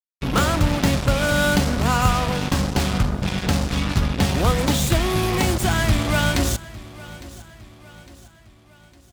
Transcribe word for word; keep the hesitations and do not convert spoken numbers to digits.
麻木地奔跑，忘了生命在燃烧。